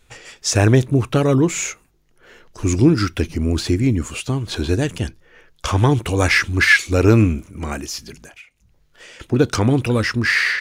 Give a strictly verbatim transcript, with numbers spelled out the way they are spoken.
Sermet Muhtar Alus, Kuzguncurt'taki Musevi nüfustan söz ederken kamantolaşmışların mahallesidir der. Burada kamantolaşmış